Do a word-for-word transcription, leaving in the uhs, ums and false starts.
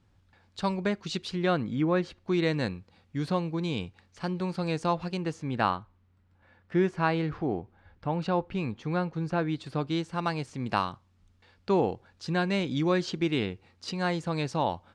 천구백구십칠년 이월 십구일에는 유성군이 산둥성에서 확인됐습니다. 그 사일 후 덩샤오핑 중앙군사위 주석이 사망했습니다. 또 지난해 이월 십일일 칭하이성에서